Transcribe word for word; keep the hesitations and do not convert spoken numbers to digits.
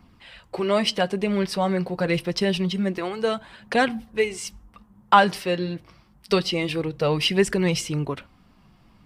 cunoști atât de mulți oameni cu care ești pe aceeași lungime de undă, clar vezi altfel tot ce e în jurul tău și vezi că nu ești singur.